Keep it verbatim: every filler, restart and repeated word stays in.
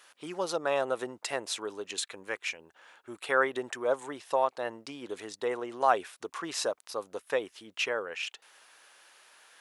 He was a man of intense religious conviction, who carried into every thought and deed of his daily life the precepts of the faith he cherished.